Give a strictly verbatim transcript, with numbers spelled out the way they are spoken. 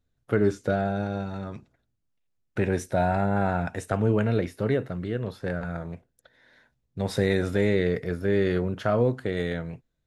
Pero está, pero está, está muy buena la historia también, o sea, no sé, es de, es de un chavo que